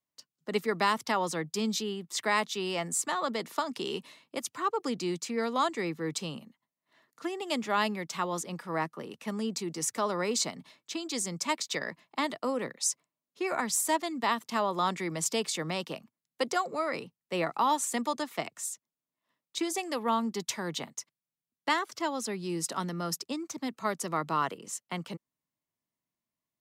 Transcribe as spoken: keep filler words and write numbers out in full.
But if your bath towels are dingy, scratchy, and smell a bit funky, it's probably due to your laundry routine. Cleaning and drying your towels incorrectly can lead to discoloration, changes in texture, and odors. Here are seven bath towel laundry mistakes you're making. But don't worry, they are all simple to fix. Choosing the wrong detergent. Bath towels are used on the most intimate parts of our bodies and can